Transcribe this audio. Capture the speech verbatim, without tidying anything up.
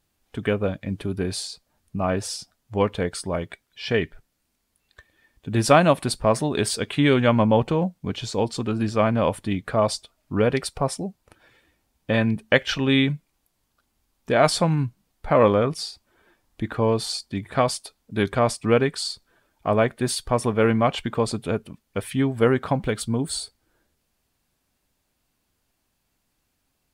together into this nice vortex-like shape. The designer of this puzzle is Akio Yamamoto, which is also the designer of the Cast Radix puzzle. And actually, there are some parallels, because the Cast, the Cast Radix, I like this puzzle very much because it had a few very complex moves.